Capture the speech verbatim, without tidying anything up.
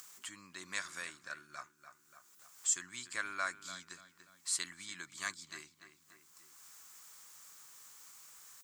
est une des merveilles d'Allah. Celui qu'Allah guide, c'est lui le bien guidé.